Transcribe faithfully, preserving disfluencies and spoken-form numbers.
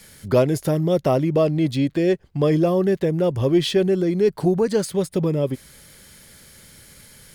અફઘાનિસ્તાનમાં તાલિબાનની જીતે મહિલાઓને તેમના ભવિષ્યને લઈને ખૂબ જ અસ્વસ્થ બનાવી.